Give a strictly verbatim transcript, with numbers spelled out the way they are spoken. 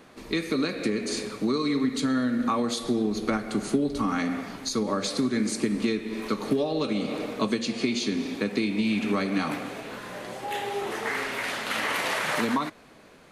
If elected, will you return our schools back to full-time so our students can get the quality of education that they need right now?